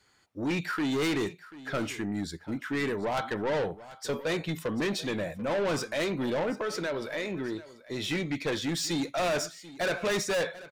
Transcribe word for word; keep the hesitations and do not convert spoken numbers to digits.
We created country music. We created rock and roll. So thank you for mentioning that. No one's angry. The only person that was angry is you, because you see us at a place that